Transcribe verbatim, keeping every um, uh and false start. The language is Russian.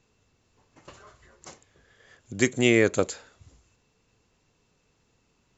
дык не этот